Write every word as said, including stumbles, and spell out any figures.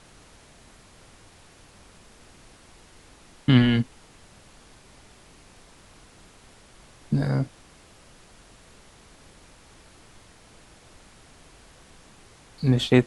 امم. آه. مشيت